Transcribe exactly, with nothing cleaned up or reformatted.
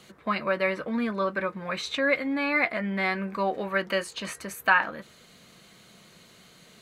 the point where there's only a little bit of moisture in there, and then go over this just to style it.